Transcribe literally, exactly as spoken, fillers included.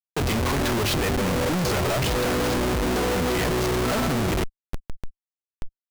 den Kulturstätten unserer Stadt. Und jetzt öffnen wir